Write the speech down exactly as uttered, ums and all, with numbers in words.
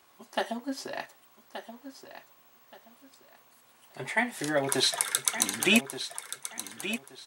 What the hell is that? What the hell is that? What the hell is that? I'm trying to figure out what this deep, deep.